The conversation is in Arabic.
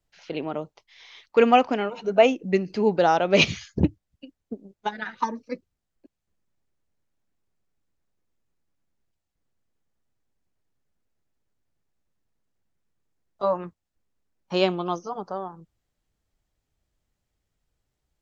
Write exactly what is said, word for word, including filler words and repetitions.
في الامارات. كل مره كنا نروح دبي بنتوه بالعربيه. معنى حرفي. اه، هي منظمه طبعا.